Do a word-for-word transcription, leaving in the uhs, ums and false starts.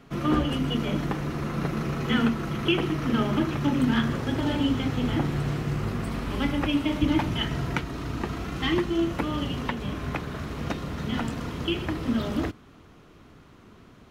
攻撃です。なお、チケットのお持ち込みはお断りいたします。お待たせいたしました。大変攻撃です。なお、チケットのお持ち